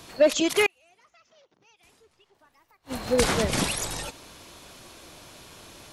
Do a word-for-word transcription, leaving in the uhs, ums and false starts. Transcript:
Verse you three.